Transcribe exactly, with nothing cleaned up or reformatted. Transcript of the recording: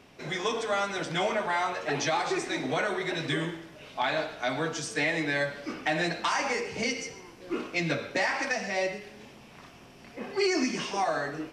We looked around, there's no one around, and Josh is thinking, what are we gonna do? I, and we're just standing there, and then I get hit in the back of the head really hard